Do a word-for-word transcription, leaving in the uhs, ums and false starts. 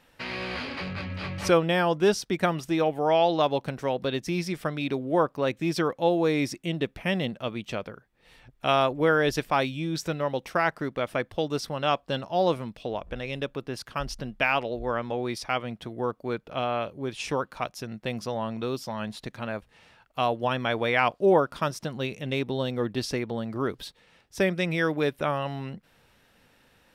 So now this becomes the overall level control, but it's easy for me to work. Like these are always independent of each other. Uh, whereas if I use the normal track group, if I pull this one up, then all of them pull up, and I end up with this constant battle where I'm always having to work with uh, with shortcuts and things along those lines to kind of uh, wind my way out, or constantly enabling or disabling groups. Same thing here with um,